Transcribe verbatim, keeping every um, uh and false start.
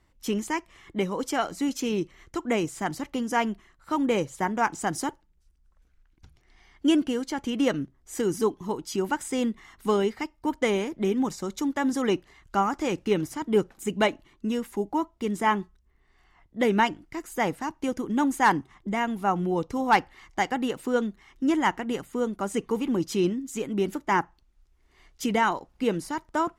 chính sách để hỗ trợ duy trì, thúc đẩy sản xuất kinh doanh, không để gián đoạn sản xuất. Nghiên cứu cho thí điểm sử dụng hộ chiếu vaccine với khách quốc tế đến một số trung tâm du lịch có thể kiểm soát được dịch bệnh như Phú Quốc, Kiên Giang. Đẩy mạnh các giải pháp tiêu thụ nông sản đang vào mùa thu hoạch tại các địa phương, nhất là các địa phương có dịch covid mười chín diễn biến phức tạp. Chỉ đạo kiểm soát tốt